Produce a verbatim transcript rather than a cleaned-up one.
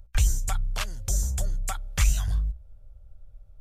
Bing, bop, boom, boom, boom, bop, bam.